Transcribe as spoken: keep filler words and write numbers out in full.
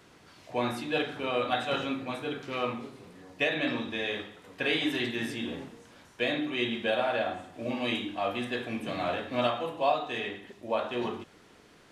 Consider că, în același rând, consider că termenul de treizeci de zile pentru eliberarea unui aviz de funcționare, în raport cu alte U A T-uri